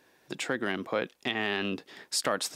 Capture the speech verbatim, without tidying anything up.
the trigger input and starts the